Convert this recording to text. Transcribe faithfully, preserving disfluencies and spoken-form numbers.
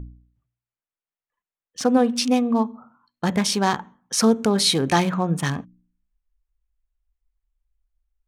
その一年後、私は曹洞宗大本山